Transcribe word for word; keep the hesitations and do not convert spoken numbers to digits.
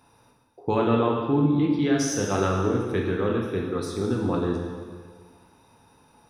کوالالامپور یکی از سه قلمرو فدرال فدراسیون مالزی است.